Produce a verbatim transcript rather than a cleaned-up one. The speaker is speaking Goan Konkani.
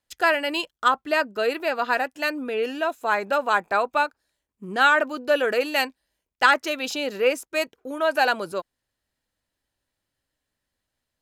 राजकारण्यांनी आपल्या गैरवेव्हारांतल्यान मेळिल्लो फायदो वाटावपाक नाडबुद्द लडयल्ल्यान तांचेविशीं रेस्पेत उणो जाला म्हजो.